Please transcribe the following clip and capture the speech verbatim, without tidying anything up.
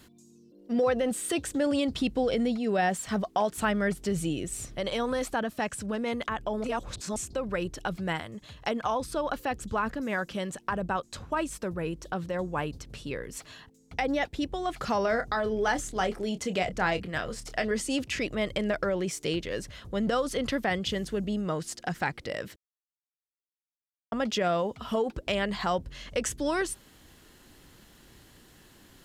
More than six million people in the U S have Alzheimer's disease, an illness that affects women at only the rate of men, and also affects Black Americans at about twice the rate of their white peers. And yet people of color are less likely to get diagnosed and receive treatment in the early stages, when those interventions would be most effective. Mama Jo, Hope and Help explores